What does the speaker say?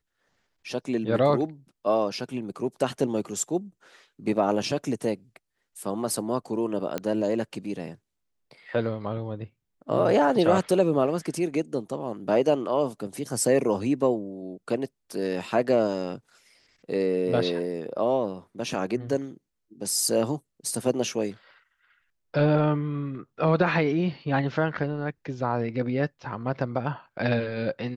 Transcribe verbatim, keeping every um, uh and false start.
شكل يا راجل. الميكروب اه شكل الميكروب تحت الميكروسكوب بيبقى على شكل تاج. فهم سموها كورونا بقى، ده العيلة الكبيرة يعني. حلوة المعلومة دي. اه، مم. يعني كنتش الواحد عارف. طلع بمعلومات كتير جدا طبعا، بعيدا اه كان في خسائر رهيبة، وكانت آه، حاجة بشع. اه آه، بشعة مم. جدا. بس اهو استفدنا شوية. أم، هو ده حقيقي يعني فعلا. خلينا نركز على الإيجابيات عامة بقى. أه